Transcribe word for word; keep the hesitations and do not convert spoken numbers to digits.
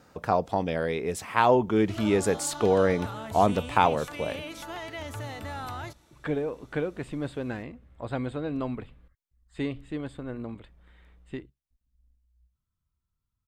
Kyle Palmieri is how good he is at scoring on the power play. Creo, creo que sí me suena, ¿eh? O sea, me suena el nombre. Sí, sí me suena el nombre. Sí.